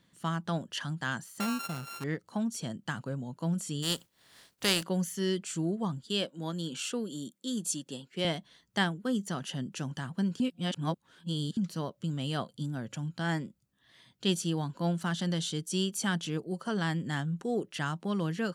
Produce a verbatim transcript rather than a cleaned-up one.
发动长达三小时空前大规模攻击，对公司主网页模拟数以亿计点阅，但未造成重大问题，你运作并没有因而中断。这起网攻发生的时机恰值乌克兰南部扎波罗热